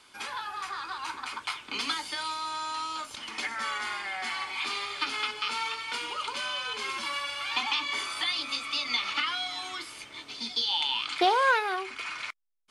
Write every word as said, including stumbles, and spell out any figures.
Muscles. Scientist in the house. Yeah. Yeah.